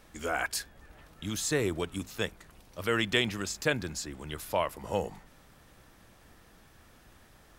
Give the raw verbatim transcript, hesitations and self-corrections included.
That. You say what you think. A very dangerous tendency when you're far from home.